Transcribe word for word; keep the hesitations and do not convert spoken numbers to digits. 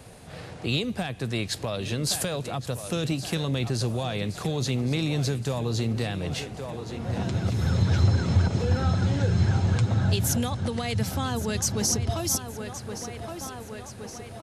The impact of the explosions felt up to thirty kilometres away and causing millions of dollars in damage. It's not the way the fireworks were supposed to.